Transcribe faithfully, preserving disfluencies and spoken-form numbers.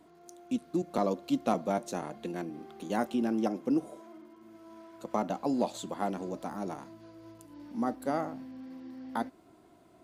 itu kalau kita baca dengan keyakinan yang penuh kepada Allah Subhanahu wa Ta'ala, maka